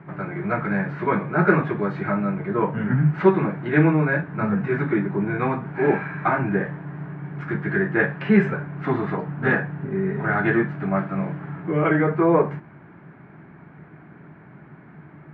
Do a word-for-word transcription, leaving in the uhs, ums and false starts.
あったんだけど、なんかねすごいの、中のチョコは市販なんだけど、うん、外の入れ物をねなんか手作りでこう布を編んで作ってくれて、ケースだ。そうそうそう。で、えー、これあげるっつってもらったの。うわありがとう。